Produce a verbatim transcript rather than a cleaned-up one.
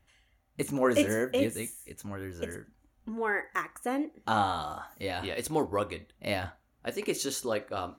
It's more reserved. It's, it's, do you think it's more reserved? It's more accent. Ah, uh, yeah, yeah. It's more rugged. Yeah, I think it's just like um,